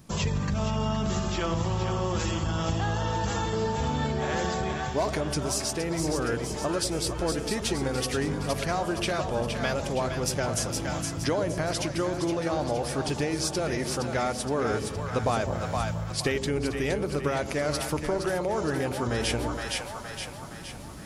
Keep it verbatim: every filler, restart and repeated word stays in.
Welcome to the Sustaining Word, a listener-supported teaching ministry of Calvary Chapel, Manitowoc, Wisconsin. Join Pastor Joe Guglielmo for today's study from God's Word, the Bible. Stay tuned at the end of the broadcast for program ordering information.